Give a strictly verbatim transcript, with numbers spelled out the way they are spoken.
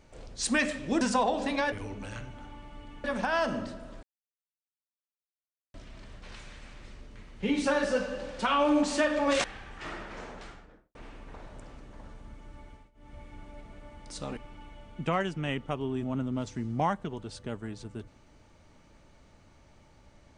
Smith, wood is the whole thing I... Old man. ...of hand. He says that town settling... Sorry. Dart has made probably one of the most remarkable discoveries of the